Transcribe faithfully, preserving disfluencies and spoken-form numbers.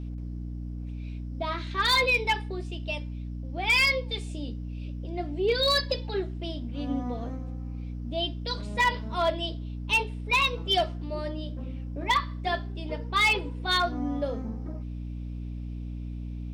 The Owl and the Pussycat went to sea in a beautiful fragrant boat. They took some honey and plenty of money wrapped up in a five-pound note.